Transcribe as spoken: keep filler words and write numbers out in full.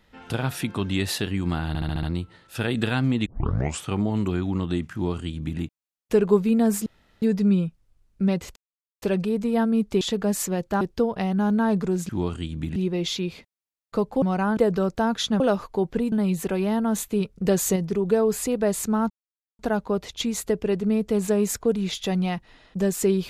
Traffico di esseri umani. Fra i drammi di nostro mondo è uno dei più orribili. Trgovina z ljudmi. Med tragedijami tešega sveta je to ena najgrozljivejših. Kako morate do takšne lahko pridne izrojenosti, da se druge osebe smatra kot čiste predmete za izkoriščanje, da se jih